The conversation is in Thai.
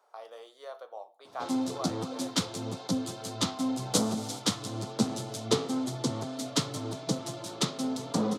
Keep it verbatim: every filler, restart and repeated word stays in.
ไปเลยเหี้ยไปบอกพี่กันด้วย